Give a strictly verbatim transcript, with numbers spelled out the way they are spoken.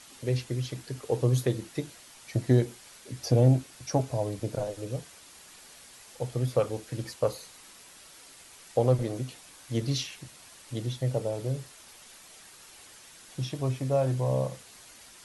Beş gibi çıktık. Otobüsle gittik. Çünkü tren çok pahalıydı galiba. Otobüs var, bu Flixbus. Ona bindik. Gidiş, gidiş ne kadardı? Kişi başı galiba